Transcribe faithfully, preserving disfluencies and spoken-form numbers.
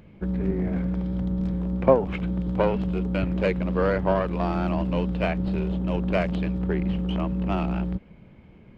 The uh, Post. Post has been taking a very hard line on no taxes, no tax increase for some time.